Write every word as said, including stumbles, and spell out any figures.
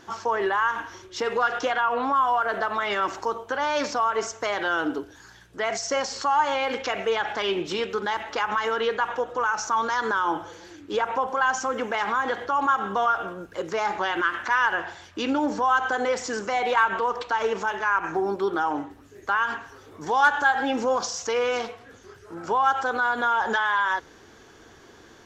Foi lá, chegou aqui, era uma hora da manhã, ficou três horas esperando. Deve ser só ele que é bem atendido, né? Porque a maioria da população não é não. E a população de Uberlândia toma vergonha na cara e não vota nesses vereadores que tá aí vagabundo, não, tá? Vota em você, vota na... na, na...